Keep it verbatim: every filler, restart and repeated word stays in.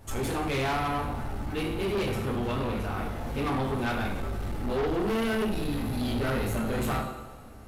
佢想諗嘅啊！你呢啲嘢其實佢冇揾到你仔，起碼冇判壓力，冇咩意義嘅。其實對實